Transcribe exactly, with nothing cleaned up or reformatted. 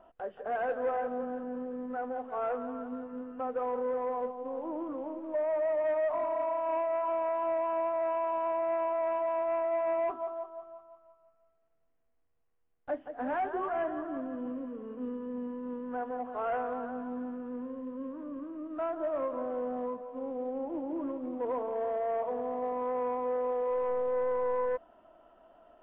أشهد أن محمدا رسول الله. أشهد أن محمدا رسول الله.